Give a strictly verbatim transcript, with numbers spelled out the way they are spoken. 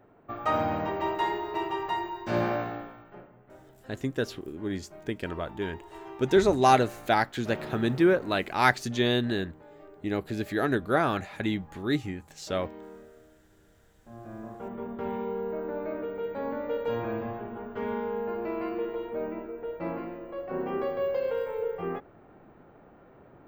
I think that's what he's thinking about doing. But there's a lot of factors that come into it, like oxygen and, you know, because if you're underground, how do you breathe? So